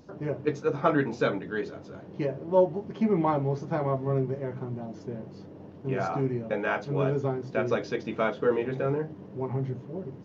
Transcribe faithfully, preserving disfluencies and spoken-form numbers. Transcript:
Yeah. It's one hundred seven degrees outside. Yeah. Well, keep in mind, most of the time I'm running the aircon downstairs in yeah. the studio. And that's in what? The design studio. That's like sixty-five square meters down there? one hundred forty.